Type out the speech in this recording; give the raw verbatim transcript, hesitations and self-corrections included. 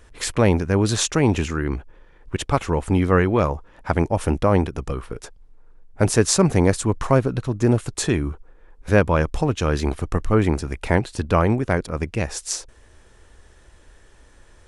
explained that there was a stranger's room, which Pateroff knew very well, having often dined at the Beaufort, and said something as to a private little dinner for two, thereby apologizing for proposing to the Count to dine without other guests.